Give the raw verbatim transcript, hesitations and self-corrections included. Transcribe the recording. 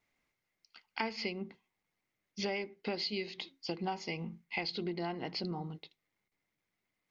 I think they perceived that nothing has to be done at the moment.